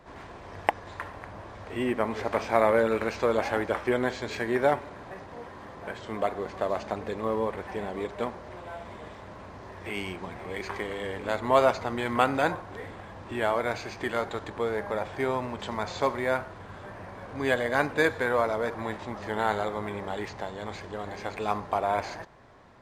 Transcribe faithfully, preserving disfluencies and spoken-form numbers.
Y vamos a pasar a ver el resto de las habitaciones enseguida. Es un barco que está bastante nuevo, recién abierto. Y bueno, veis que las modas también mandan. Y ahora se estila otro tipo de decoración, mucho más sobria, muy elegante, pero a la vez muy funcional, algo minimalista. Ya no se llevan esas lámparas